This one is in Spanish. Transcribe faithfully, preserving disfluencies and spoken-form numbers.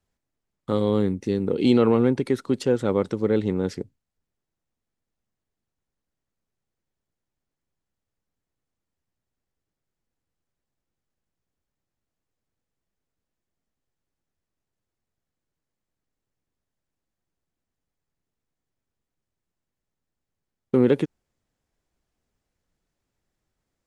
Oh, entiendo. ¿Y normalmente qué escuchas aparte fuera del gimnasio? Pues mira que